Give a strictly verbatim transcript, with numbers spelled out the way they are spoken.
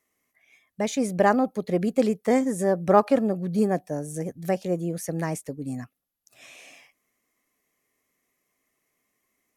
Беше избрана от потребителите за брокер на годината за две хиляди и осемнадесета година.